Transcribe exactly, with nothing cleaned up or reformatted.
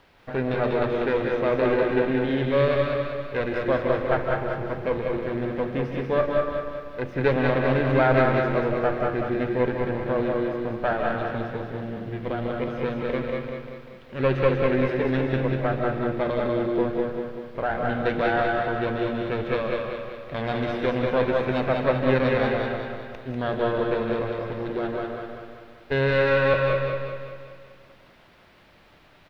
Nella classe di fare del vivo e riscoprire l'attacco sul fattore procedimento autistico e si devono organizzare in vista del fatto che i genitori per un po' di scompare, nel senso che vivranno per sempre, e lei cerca degli strumenti per farlo diventare adulto, tra indegare ovviamente, cioè è una missione un po' destinata a fallire, ma in modo vero, se vogliamo. E